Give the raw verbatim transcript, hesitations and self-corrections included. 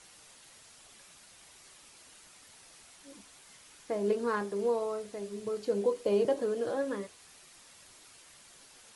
Phải linh hoạt, đúng rồi, phải môi trường quốc tế các thứ nữa mà.